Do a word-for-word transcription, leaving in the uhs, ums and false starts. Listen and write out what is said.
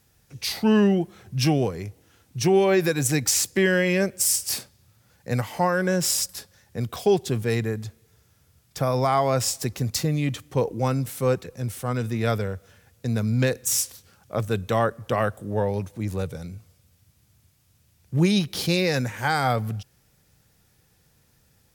true joy, joy that is experienced and harnessed and cultivated to allow us to continue to put one foot in front of the other in the midst of the dark, dark world we live in. We can have